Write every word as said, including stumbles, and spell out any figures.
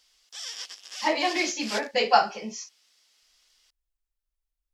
Have you ever seen birthday pumpkins?